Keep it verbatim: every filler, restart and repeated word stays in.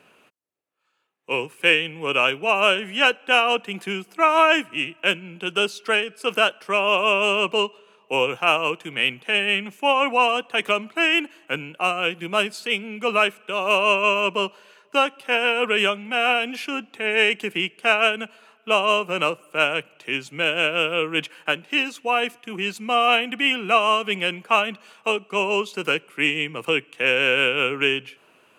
Oh, fain would I wive, yet doubting to thrive, he entered the straits of that trouble, or how to maintain, for what I complain, and I do my single life double. The care a young man should take if he can, love and affect his marriage, and his wife to his mind be loving and kind, a goes to the cream of her carriage.